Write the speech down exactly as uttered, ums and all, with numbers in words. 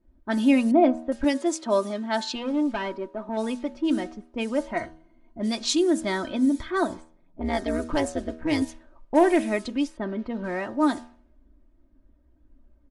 On hearing this, the princess told him how she had invited the holy Fatima to stay with her, and that she was now in the palace, and at the request of the prince, ordered her to be summoned to her at once.